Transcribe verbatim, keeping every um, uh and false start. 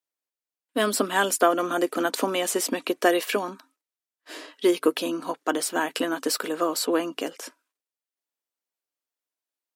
Vem som helst av dem hade kunnat få med sig smycket därifrån. Rico King hoppades verkligen att det skulle vara så enkelt.